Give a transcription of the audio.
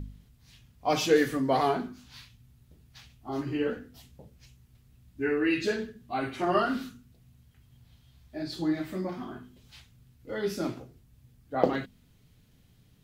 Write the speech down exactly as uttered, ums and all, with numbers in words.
I'll show you from behind. I'm here. They're reaching. I turn and swing it from behind. Very simple. Got my